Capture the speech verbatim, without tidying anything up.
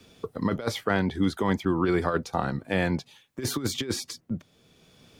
my best friend who's going through a really hard time. And this was just